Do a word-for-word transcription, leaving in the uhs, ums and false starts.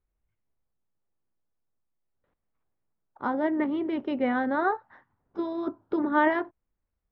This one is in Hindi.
अगर नहीं लेके गया ना तो तुम्हारा